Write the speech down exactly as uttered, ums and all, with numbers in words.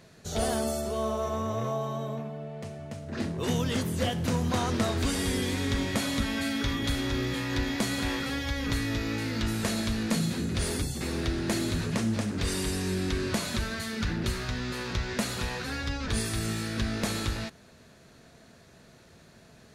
Улицы Тумановых,